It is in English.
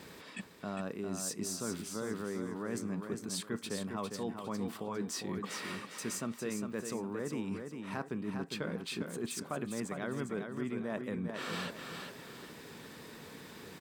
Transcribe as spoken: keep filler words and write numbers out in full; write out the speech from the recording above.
uh, is is so very very resonant with the scripture and how it's all pointing forward to to something that's already happened in the church. It's, it's quite amazing. I remember reading that and